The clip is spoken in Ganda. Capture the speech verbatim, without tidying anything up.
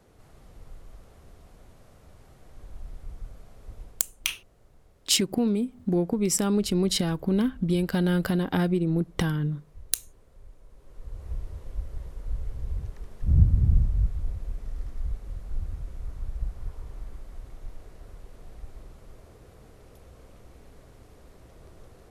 kikumi bw'okubisaamu kimu kyakuna byenkanankana abiri mu ttaano.